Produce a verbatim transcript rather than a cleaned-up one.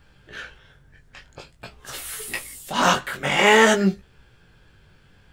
Fuck, man.